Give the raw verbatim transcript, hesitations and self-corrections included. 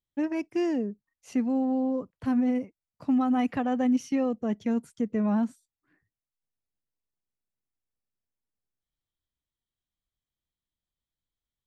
なるべく脂肪を溜め込まない体にしようとは気をつけてます。